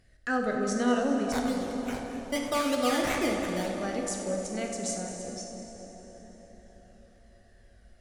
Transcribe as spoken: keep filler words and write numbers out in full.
Albert was not only strong, but fond of all kinds of athletic sports and exercises.